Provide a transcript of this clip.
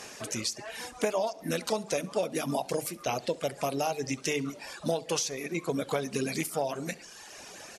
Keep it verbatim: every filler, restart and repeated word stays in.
artisti. Però nel contempo abbiamo approfittato per parlare di temi molto seri come quelli delle riforme,